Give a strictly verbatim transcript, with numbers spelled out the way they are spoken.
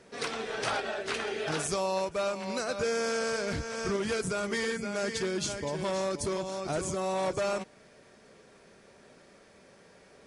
عذابم نده روی زمین نکش پاهاتو عذابم